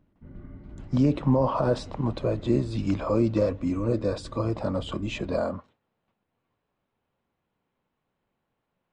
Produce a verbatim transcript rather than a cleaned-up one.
یک ماه است متوجه زیگیل‌هایی در بیرون دستگاه تناسلی شده‌ام.